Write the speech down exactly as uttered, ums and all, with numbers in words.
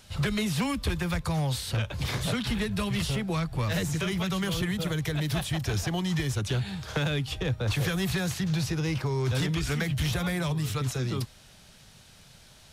de mes hôtes de vacances. Ceux qui viennent dormir chez moi, quoi. Eh, Cédric va dormir chez lui, tu vas le calmer tout de suite. C'est mon idée, ça, tiens. Okay, ouais. Tu fais renifler un slip de Cédric au type, le mec plus jamais il en renifle de sa vie.